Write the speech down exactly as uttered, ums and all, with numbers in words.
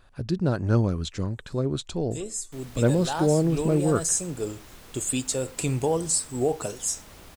I did not know I was drunk till I was told, this would be but I must go on with my work. Single to feature Kimball's vocals.